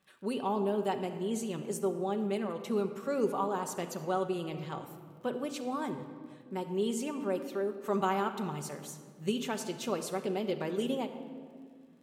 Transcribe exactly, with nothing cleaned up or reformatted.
We all know that magnesium is the one mineral to improve all aspects of well-being and health. But which one? Magnesium Breakthrough from Bioptimizers, the trusted choice recommended by leading